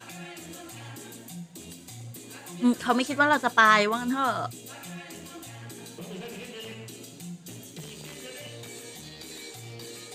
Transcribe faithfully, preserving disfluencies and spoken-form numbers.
อืม เขาไม่คิดว่าเราจะไป ว่างั้นเถอะ